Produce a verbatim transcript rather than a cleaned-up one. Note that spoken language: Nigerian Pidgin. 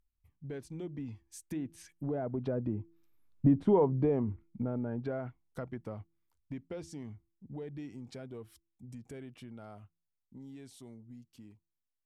but no be state where Abuja dey. The two of them na Naija capital. The person wey dey in charge of the territory na Nyesom Wike.